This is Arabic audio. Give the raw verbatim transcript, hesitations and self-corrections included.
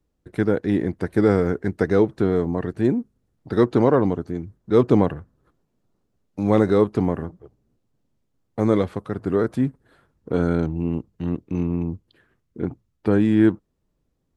كده ايه؟ انت كده انت جاوبت مرتين. انت جاوبت مرة ولا مرتين؟ جاوبت مرة. وانا جاوبت مرة. انا لا افكر دلوقتي. أم... م- م- طيب.